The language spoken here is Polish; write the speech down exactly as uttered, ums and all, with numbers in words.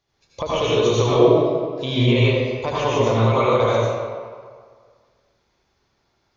Podszedł do stołu i nie patrząc na fotografię.